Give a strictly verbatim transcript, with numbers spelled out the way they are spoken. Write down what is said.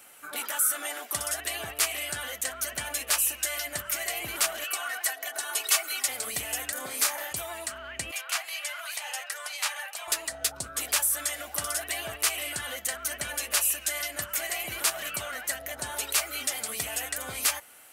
ਨੀ ਦੱਸ ਮੈਨੂੰ ਕੌਣ ਬਿਲਾ ਤੇਰੇ ਨਾਲ ਜੱਜਦਾ ਨੀ ਦੱਸ ਤੇਰੇ ਨਖਰੇ ਨੀ ਹੋਰ ਕੌਣ ਚੱਕਦਾ ਨੀ ਕਹਿੰਦੀ ਮੈਨੂੰ ਯਾਰ ਤੂੰ ਯਾਰ ਤੂੰ ਨੀ ਕਹਿੰਦੀ ਮੈਨੂੰ ਯਾਰ ਤੂੰ ਯਾਰ ਤੂੰ ਨੀ ਦੱਸ ਮੈਨੂੰ ਕੌਣ ਬਿਲਾ ਤੇਰੇ ਨਾਲ ਜੱਜਦਾ ਨੀ ਦੱਸ ਤੇਰੇ ਨਖਰੇ ਨੀ ਹੋਰ ਕੌਣ ਚੱਕਦਾ ਨੀ ਕਹਿੰਦੀ ਮੈਨੂੰ ਯਾਰ ਤੂੰ ਯਾਰ